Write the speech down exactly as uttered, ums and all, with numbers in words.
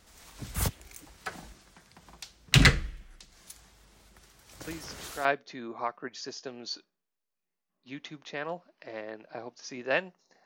Please subscribe to Hawk Ridge Systems YouTube channel, and I hope to see you then.